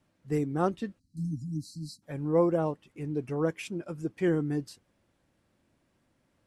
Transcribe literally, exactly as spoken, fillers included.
They mounted their horses and rode out in the direction of the pyramids.